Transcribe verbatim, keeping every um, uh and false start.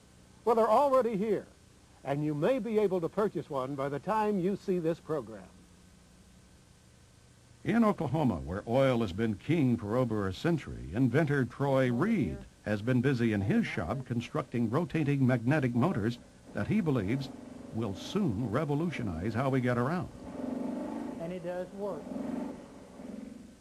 Well, they're already here, and you may be able to purchase one by the time you see this program. In Oklahoma, where oil has been king for over a century, inventor Troy Reed has been busy in his shop constructing rotating magnetic motors that he believes will soon revolutionize how we get around. And it does work.